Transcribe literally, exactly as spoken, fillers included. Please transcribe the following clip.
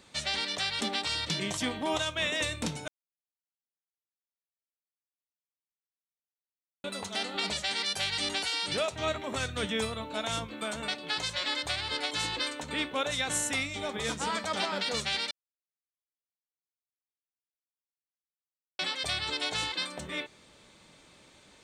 Hice un juramento. Yo por mujer no lloro, caramba, y por ella sigo bien soltera.